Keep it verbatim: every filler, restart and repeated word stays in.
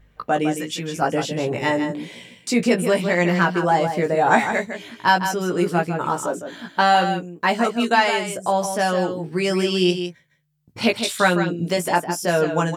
buddies that she was auditioning, and two kids later in a happy life, here they are. Absolutely fucking awesome. Um, I hope you guys also really picked from this episode one of